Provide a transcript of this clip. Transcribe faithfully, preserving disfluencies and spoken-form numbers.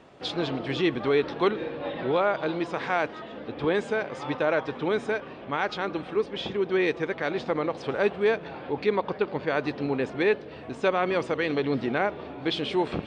تنجم تجيب الدويات الكل، والمصحات التوانسه السبيطارات التوانسه ما عادش عندهم فلوس باش يشريوا دويات. هذاك علاش ثم نقص في الادويه، وكما قلت لكم في عديد المناسبات سبعمائة وسبعين مليون دينار باش نشوف